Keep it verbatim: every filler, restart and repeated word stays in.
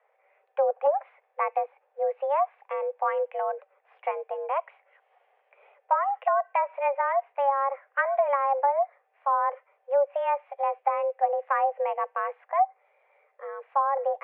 two things, that is U C S and point load strength index. Point load test results, they are unreliable for U C S less than twenty-five megapascal. Uh, for the